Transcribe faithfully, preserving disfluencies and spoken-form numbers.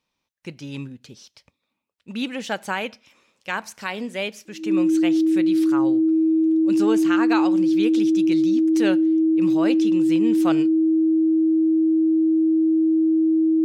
gedemütigt. In biblischer Zeit gab es kein Selbstbestimmungsrecht für die Frau. Und so ist Hagar auch nicht wirklich die Geliebte im heutigen Sinn von